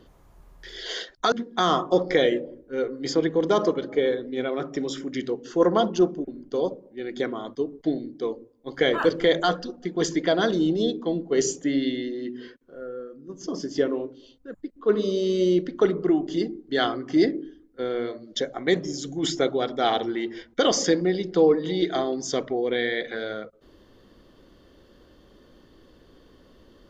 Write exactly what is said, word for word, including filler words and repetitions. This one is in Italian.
Al- ah, ok, eh, mi sono ricordato perché mi era un attimo sfuggito. Formaggio punto viene chiamato punto, ok? Ah, Perché ha tutti questi canalini con questi, eh, non so se siano eh, piccoli, piccoli bruchi bianchi. Eh, cioè, a me disgusta guardarli, però se me li togli ha un sapore, eh,